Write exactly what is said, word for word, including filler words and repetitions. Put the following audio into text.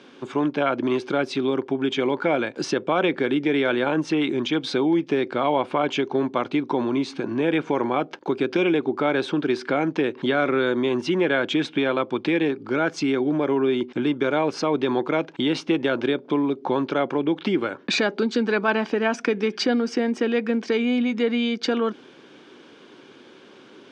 în fruntea administrațiilor publice locale. Se pare că liderii alianței încep să uite că au a face cu un partid comunist nereformat, cochetările cu care sunt riscante, iar menținerea acestuia la putere, grație umărului liberal sau democrat, este de-a dreptul contraproductivă. Și atunci întrebarea ferească, de ce nu se înțeleg între ei liderii celor